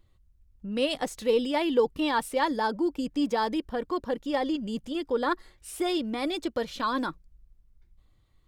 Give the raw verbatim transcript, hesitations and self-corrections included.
में आस्ट्रेलियाई लोकें आसेआ लागू कीती जा दी फर्कोफर्की आह्‌ली नीतियें कोला स्हेई मैह्नें च परेशान आं।